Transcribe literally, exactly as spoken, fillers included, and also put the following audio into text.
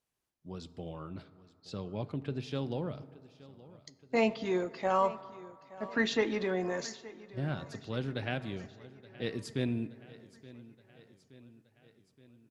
was born. So welcome to the show, Laura. Thank you, Cal. I appreciate you doing this. Yeah, it's a pleasure to have you. It's been